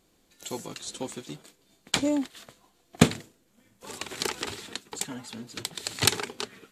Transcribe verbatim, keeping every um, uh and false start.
Twelve bucks, twelve fifty. Yeah. It's kind of expensive.